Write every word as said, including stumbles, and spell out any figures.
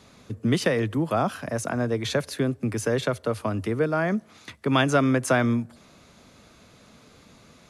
Mit Michael Durach, er ist einer der geschäftsführenden Gesellschafter von Develay, gemeinsam mit seinem